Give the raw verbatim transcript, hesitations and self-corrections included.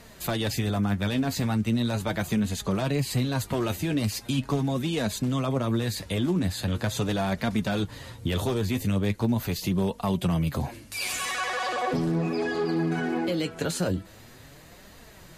Fallas y de la Magdalena se mantienen las vacaciones escolares en las poblaciones y como días no laborables el lunes en el caso de la capital y el jueves diecinueve como festivo autonómico. Electrosol.